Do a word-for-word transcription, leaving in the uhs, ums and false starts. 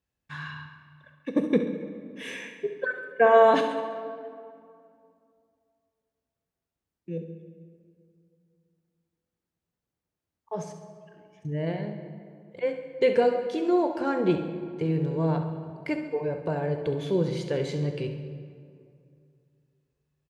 か。うん。あ、そうなんですね。え、で、楽器の管理っていうのは、結構やっぱりあれってお掃除したりしなきゃい